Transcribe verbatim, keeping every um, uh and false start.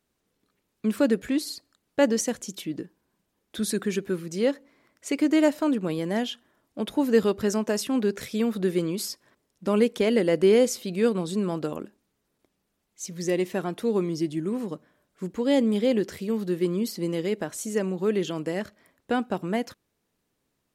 Une fois de plus, pas de certitude. Tout ce que je peux vous dire, c'est que dès la fin du Moyen-Âge, on trouve des représentations de triomphes de Vénus, dans lesquelles la déesse figure dans une mandorle. Si vous allez faire un tour au musée du Louvre, vous pourrez admirer le triomphe de Vénus vénéré par six amoureux légendaires, peint par maître